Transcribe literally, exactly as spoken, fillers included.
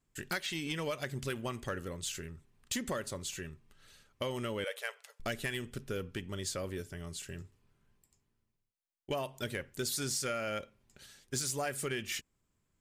Actually, you know what? I can play one part of it on stream. Two parts on stream. Oh no, wait! I can't. I can't even put the Big Money Salvia thing on stream. Well, okay. This is uh, this is live footage